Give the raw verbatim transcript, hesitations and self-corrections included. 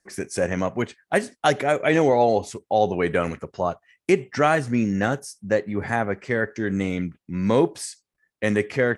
that set him up, which I just like. I, I know we're all all the way done with the plot. It drives me nuts that you have a character named Mopes and a character